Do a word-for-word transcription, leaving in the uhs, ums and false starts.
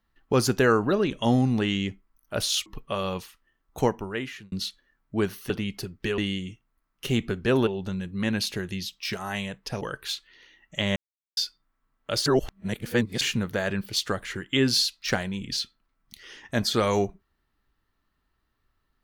was that there are really only a sp of corporations with the ability to build the capability and administer these giant teleworks. And a certain of that infrastructure is Chinese. And so